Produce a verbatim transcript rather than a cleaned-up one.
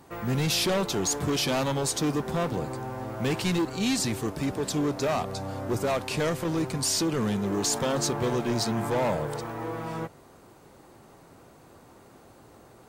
Many shelters push animals to the public, making it easy for people to adopt without carefully considering the responsibilities involved.